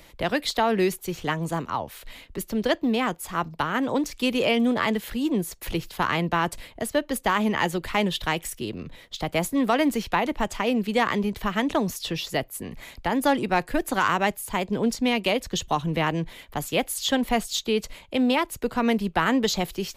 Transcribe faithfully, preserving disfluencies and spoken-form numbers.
Der Rückstau löst sich langsam auf. Bis zum dritten März haben Bahn und G D L nun eine Friedenspflicht vereinbart. Es wird bis dahin also keine Streiks geben. Stattdessen wollen sich beide Parteien wieder an den Verhandlungstisch setzen. Dann soll über kürzere Arbeitszeiten und mehr Geld gesprochen werden. Was jetzt schon feststeht, im März bekommen die Bahnbeschäftigten